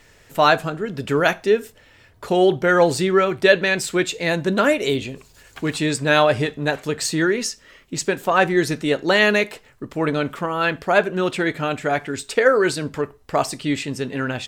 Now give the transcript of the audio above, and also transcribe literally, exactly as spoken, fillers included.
five hundred, The Directive, Cold Barrel Zero, Dead Man Switch, and The Night Agent, which is now a hit Netflix series. He spent five years at The Atlantic, reporting on crime, private military contractors, terrorism pr- prosecutions, and international